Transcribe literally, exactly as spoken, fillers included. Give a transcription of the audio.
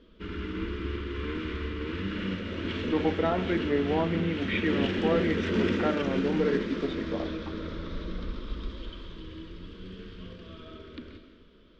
Dopo pranzo i due uomini uscirono fuori e si volcarono all'ombra del fico selvatico.